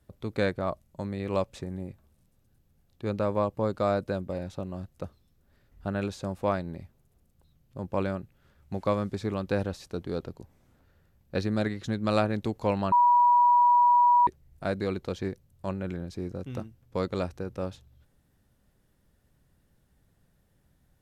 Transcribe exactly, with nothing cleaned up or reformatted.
tukeekaan omia lapsia, niin työntää vaan poikaa eteenpäin ja sanoo, että hänelle se on fine, niin on paljon mukavampi silloin tehdä sitä työtä. Kun esimerkiksi nyt mä lähdin Tukholmaan, äiti oli tosi onnellinen siitä, että mm. poika lähtee taas